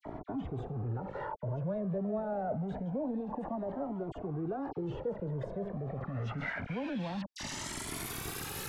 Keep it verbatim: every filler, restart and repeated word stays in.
Je suis Bella. On rejoint Benoît Beauséjour, il est le cofondateur de Bella et chef exécutif de technologie. Bonjour Benoît.